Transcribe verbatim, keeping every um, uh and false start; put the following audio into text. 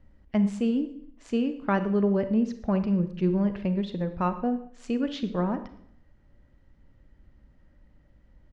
"And see, see," cried the little Whitneys, pointing with jubilant fingers to their papa, "see what she brought."